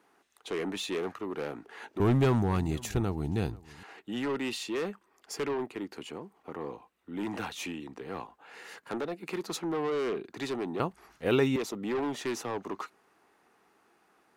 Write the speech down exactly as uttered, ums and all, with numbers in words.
저희 엠비씨 예능 프로그램 놀면 뭐하니에 출연하고 있는 이효리 씨의 새로운 캐릭터죠. 바로 린다 G인데요. 간단하게 캐릭터 설명을 드리자면요. 엘에이에서 미용실 사업으로 크...